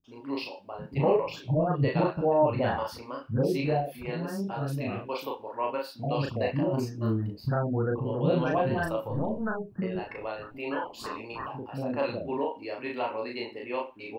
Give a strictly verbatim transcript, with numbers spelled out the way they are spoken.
Incluso Valentino Rossi, de la categoría máxima, siguen fieles al estilo impuesto por Roberts dos décadas antes. Como podemos ver en esta foto, en la que Valentino se limita a sacar el culo y abrir la rodilla interior igual